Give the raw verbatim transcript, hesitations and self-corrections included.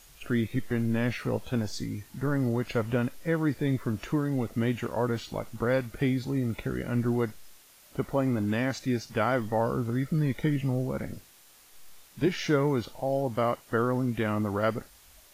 here in Nashville, Tennessee, during which I've done everything from touring with major artists like Brad Paisley and Carrie Underwood to playing the nastiest dive bars or even the occasional wedding. This show is all about barreling down the rabbit